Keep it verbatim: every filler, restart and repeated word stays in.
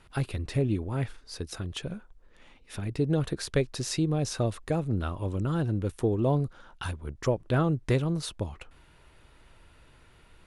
"I can tell you, wife," said Sancho, "if I did not expect to see myself governor of an island before long, I would drop down dead on the spot."